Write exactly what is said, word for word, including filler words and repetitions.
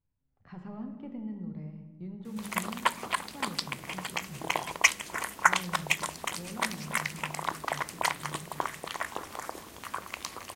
가사와 함께 듣는 노래 윤종신의 습관에서